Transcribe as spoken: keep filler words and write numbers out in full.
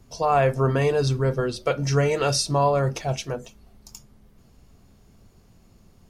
Clive remain as rivers but drain a smaller catchment.